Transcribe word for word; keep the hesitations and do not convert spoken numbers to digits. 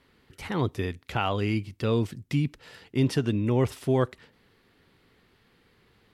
talented colleague, dove deep into the North Fork